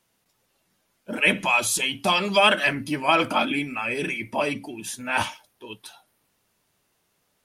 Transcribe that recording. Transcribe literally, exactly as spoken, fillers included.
Rebaseid on varemgi Valga linna eri paigus nähtud.